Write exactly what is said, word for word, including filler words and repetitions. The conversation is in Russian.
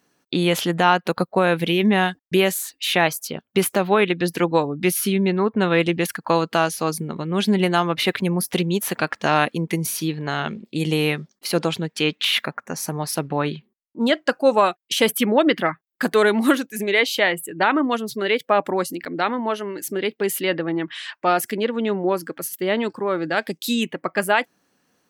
И если да, то какое время без счастья? Без того или без другого? Без сиюминутного или без какого-то осознанного? Нужно ли нам вообще к нему стремиться как-то интенсивно? Или все должно течь как-то само собой? Нет такого счастьемометра, который может измерять счастье. Да, мы можем смотреть по опросникам, да, мы можем смотреть по исследованиям, по сканированию мозга, по состоянию крови, да, какие-то показатели.